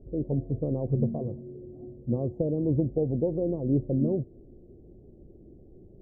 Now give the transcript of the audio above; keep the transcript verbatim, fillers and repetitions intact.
tem como funcionar o que eu estou falando. Nós seremos um povo governalista, não